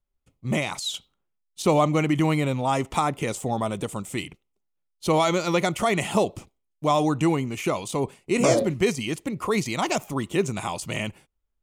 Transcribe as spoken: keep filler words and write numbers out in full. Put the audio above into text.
mass. So I'm going to be doing it in live podcast form on a different feed. So I'm like, I'm trying to help while we're doing the show. So it has right. been busy. It's been crazy. And I got three kids in the house, man.